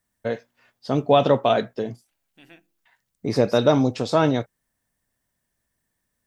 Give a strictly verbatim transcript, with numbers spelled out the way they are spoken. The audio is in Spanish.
Son cuatro partes uh-huh. y se tardan muchos años.